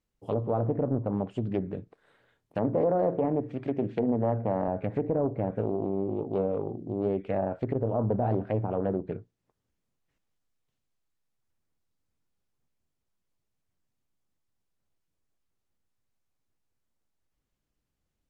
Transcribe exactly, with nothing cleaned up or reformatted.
خلاص. وعلى فكره ابني كان مبسوط جدا. فانت ايه رايك يعني في فكره الفيلم ده ك... كفكره وك... و... و... وكفكره الاب بقى اللي خايف على اولاده وكده؟